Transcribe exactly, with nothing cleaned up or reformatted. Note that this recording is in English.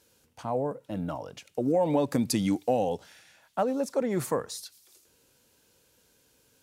Power and knowledge. A warm welcome to you all. Ali, let's go to you first.